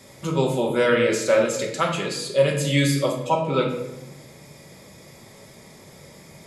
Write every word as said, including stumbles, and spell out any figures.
suitable for various stylistic touches, and its use of popular